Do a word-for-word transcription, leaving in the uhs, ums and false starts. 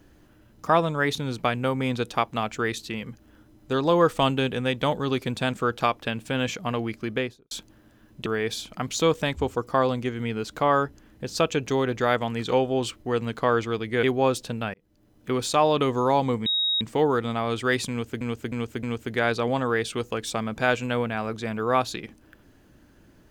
Carlin Racing is by no means a top-notch race team. They're lower funded and they don't really contend for a top ten finish on a weekly basis. Race, I'm so thankful for Carlin giving me this car. It's such a joy to drive on these ovals when the car is really good. It was tonight. It was solid overall moving forward, and I was racing with the with the with the, with the guys I want to race with, like Simon Pagenaud and Alexander Rossi.